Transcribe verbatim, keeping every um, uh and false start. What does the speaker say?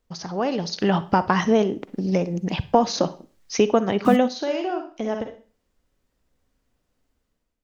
los abuelos, los papás del, del esposo, ¿sí? Cuando dijo los suegros, ella